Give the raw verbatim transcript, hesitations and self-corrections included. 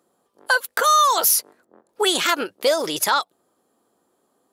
Of course! We haven't filled it up